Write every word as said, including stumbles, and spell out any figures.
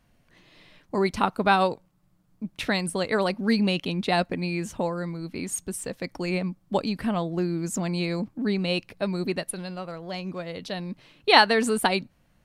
where we talk about translate or like remaking Japanese horror movies specifically, and what you kind of lose when you remake a movie that's in another language. And yeah, there's this I